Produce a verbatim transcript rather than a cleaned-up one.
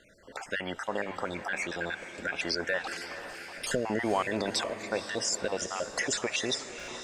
Then you put in when you press these, the batteries are dead. Turn rewind until like this. There's uh, two switches.